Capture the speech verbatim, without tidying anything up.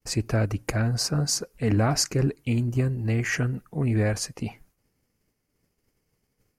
L'Università di Kansas e l'Haskell Indian Nation University.